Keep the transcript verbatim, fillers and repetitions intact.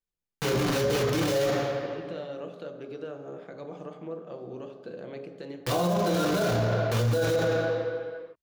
انت رحت قبل كده حاجة بحر احمر او رحت اماكن تانية؟ اه، رحت الغردقة. الغردقة